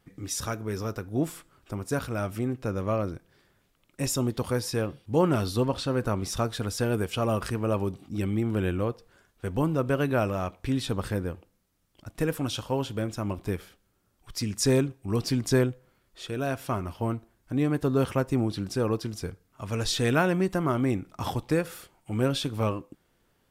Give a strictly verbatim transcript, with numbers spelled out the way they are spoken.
משחק בעזרת הגוף, אתה מצליח להבין את הדבר הזה. עשר מתוך עשר, בואו נעזוב עכשיו את המשחק של הסרט, אפשר להרחיב עליו עוד ימים ולילות, ובואו נדבר רגע על הפיל שבחדר. הטלפון השחור שבאמצע המרתף. הוא צלצל, הוא לא צלצל? שאלה יפה, נכון? אני באמת עוד לא החלטתי אם הוא צלצל או לא צלצל. אבל השאלה למי אתה מאמין? החוטף אומר שכבר